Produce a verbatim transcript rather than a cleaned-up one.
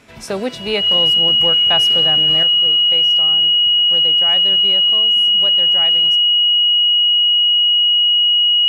So which vehicles would work best for them in their fleet based on where they drive their vehicles, what they're driving